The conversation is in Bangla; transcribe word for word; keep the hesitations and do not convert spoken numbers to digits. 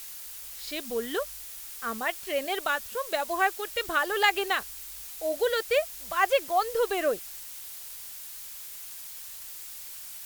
সে বলল আমার ট্রেনের বাথরুম ব্যবহার করতে ভালো লাগে না, ওগুলোতে বাজে গন্ধ বেরোয়।